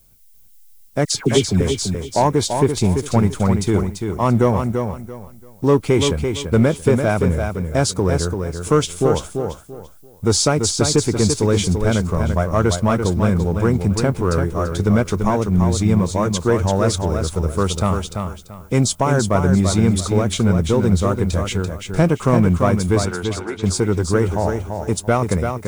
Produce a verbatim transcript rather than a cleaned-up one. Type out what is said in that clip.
Exhibitionist, August fifteenth, twenty twenty-two. Ongoing. Location: the Met Fifth Avenue, escalator, first floor. The site-specific installation Pentachrome by artist Michael Lynn will bring contemporary art to the Metropolitan Museum of Art's Great Hall escalator for the first time. Inspired by the museum's collection and the building's architecture, Pentachrome invites visitors to reconsider the Great Hall, its balcony,